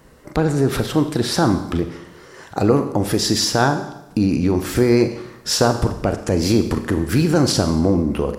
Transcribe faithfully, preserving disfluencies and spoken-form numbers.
pas de façon très simple. Alors on faisait ça et on fait ça pour partager, pour qu'on vive dans un monde